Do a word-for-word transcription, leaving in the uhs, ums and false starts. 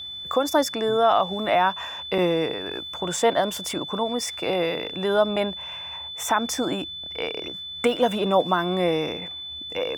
kunstnerisk leder, og hun er øh, producent, administrativ, økonomisk øh, leder, men samtidig øh, deler vi enormt mange øh,